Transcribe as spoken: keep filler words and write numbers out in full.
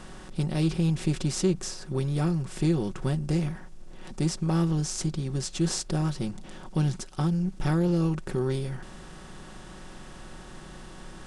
In eighteen fifty-six, when young Field went there, this marvelous city was just starting on its unparalleled career.